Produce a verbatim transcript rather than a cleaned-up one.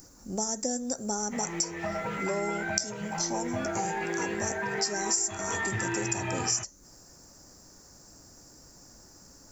Madan Mahmat, Low Kim Hong, and Ahmad Jas are in the database.